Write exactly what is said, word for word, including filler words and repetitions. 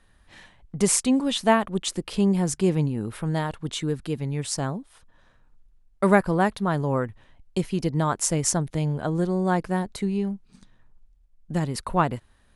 Distinguish that which the king has given you from that which you have given yourself? Recollect, my lord, if he did not say something a little like that to you. That is quite a